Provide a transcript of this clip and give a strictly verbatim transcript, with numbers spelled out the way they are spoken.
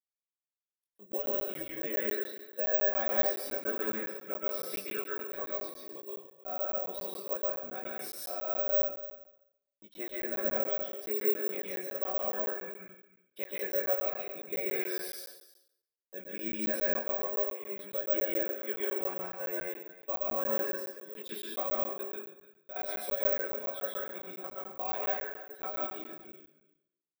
one of the few players that I see really not a sinker when it comes to uh, most of the play nights. Uh, you can't say that about Tatum, you can't say that about Harden, you can't say that about Anthony Davis. Embiid has had a couple of rough games, but he had a good one tonight. Bottom line is, it's just probably the best player in the playoffs right now. He's on fire. It's how he needs to be.